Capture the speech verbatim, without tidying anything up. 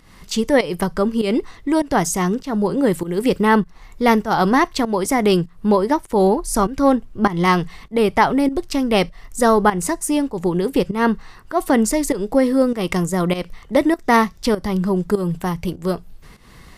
Trí tuệ và cống hiến luôn tỏa sáng trong mỗi người phụ nữ Việt Nam, lan tỏa ấm áp trong mỗi gia đình, mỗi góc phố, xóm thôn, bản làng để tạo nên bức tranh đẹp, giàu bản sắc riêng của phụ nữ Việt Nam, góp phần xây dựng quê hương ngày càng giàu đẹp, đất nước ta trở thành hùng cường và thịnh vượng.